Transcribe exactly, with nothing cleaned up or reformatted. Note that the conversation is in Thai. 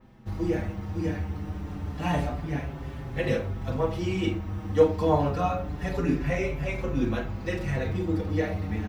ผู้ใหญ่ผู้ใหญ่ได้ครับผู้ใหญ่งั้นเดี๋ยวเอาว่าพี่ยกกองแล้วก็ให้คนอื่นให้ให้คนอื่นมาเล่นแทนแล้วพี่คุยกับผู้ใหญ่ได้ไหมครับ